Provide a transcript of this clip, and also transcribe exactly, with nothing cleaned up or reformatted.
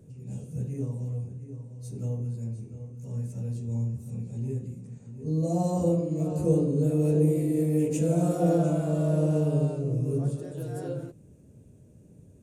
ولی آقا رو صدا بزنیم دعای فرج با هم بکنیم. علی علی اللهم کل ولیک